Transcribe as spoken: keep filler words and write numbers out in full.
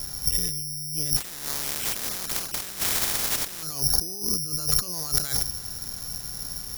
roku dodatkową atrakcją